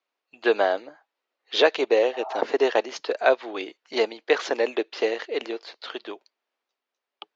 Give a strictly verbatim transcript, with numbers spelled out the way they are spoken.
De même, Jacques Hébert est un fédéraliste avoué et ami personnel de Pierre Elliott Trudeau.